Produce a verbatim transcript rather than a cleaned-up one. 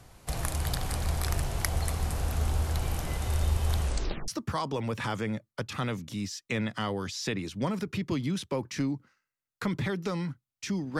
What's the problem with having a ton of geese in our cities? One of the people you spoke to compared them to